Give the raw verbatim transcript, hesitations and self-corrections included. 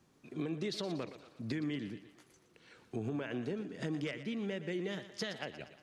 من ديسمبر ألفين وهما عندهم هم قاعدين ما بين حتى حاجه.